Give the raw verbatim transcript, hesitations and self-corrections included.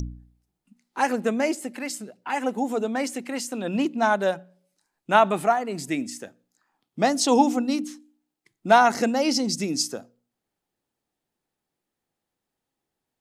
Eigenlijk, de meeste christenen, eigenlijk hoeven de meeste christenen niet naar, de, naar bevrijdingsdiensten. Mensen hoeven niet naar genezingsdiensten.